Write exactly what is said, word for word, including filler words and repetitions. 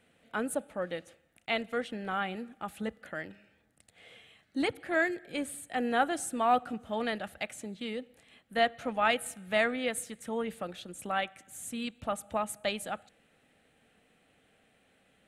unsupported, and version nine of libkern. Libkern is another small component of X N U that provides various utility functions like C plus plus base up.